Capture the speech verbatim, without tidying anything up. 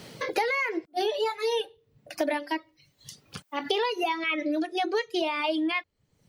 Jalan, ayo Ian, ayo kita berangkat. Tapi lo jangan ngebut-ngebut ya, ingat